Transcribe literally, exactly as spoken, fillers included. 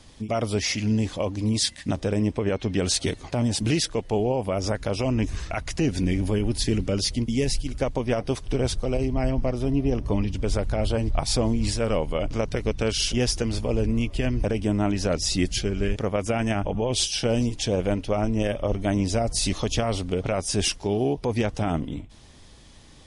bardzo silnych ognisk na terenie powiatu bielskiego. Tam jest blisko połowa zakażonych aktywnych w województwie lubelskim. Jest kilka powiatów, które z kolei mają bardzo niewielką liczbę zakażeń, a są i zerowe. Dlatego też jestem zwolennikiem regionalizacji, czyli wprowadzania obostrzeń, czy ewentualnie organizacji chociażby pracy szkół powiatami.